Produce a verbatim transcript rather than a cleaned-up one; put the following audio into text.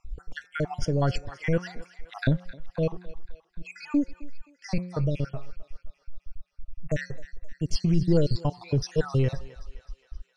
I also watch podcasts. So, think about that the T V deal is also failure.